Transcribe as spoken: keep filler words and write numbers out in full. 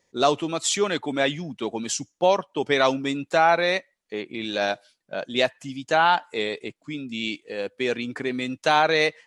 l'automazione come aiuto, come supporto per aumentare eh, il, eh, le attività eh, e quindi eh, per incrementare